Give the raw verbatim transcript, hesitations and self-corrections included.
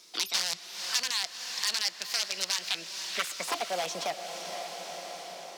I said, I want to, I want to, before we move on from this specific relationship,